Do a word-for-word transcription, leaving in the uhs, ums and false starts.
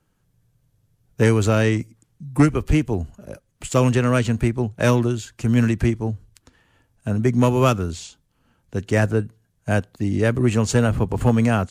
There was a group of people, Stolen Generation people, elders, community people, and a big mob of others that gathered at the Aboriginal Centre for Performing Arts